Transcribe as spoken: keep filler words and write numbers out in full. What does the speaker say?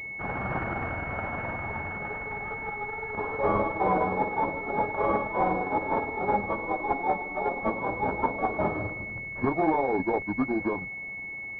Several hours after Biggleton